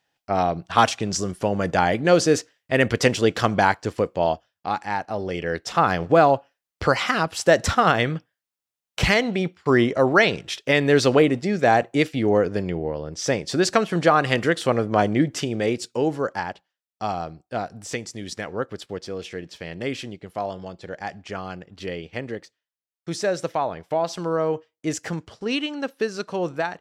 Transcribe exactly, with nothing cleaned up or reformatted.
um, Hodgkin's lymphoma diagnosis and then potentially come back to football uh, at a later time. Well, perhaps that time can be pre-arranged, and there's a way to do that if you're the New Orleans Saints. So this comes from John Hendricks, one of my new teammates over at um, uh, the Saints News Network with Sports Illustrated's Fan Nation. You can follow him on Twitter at John J. Hendricks, who says the following: Foster Moreau is completing the physical that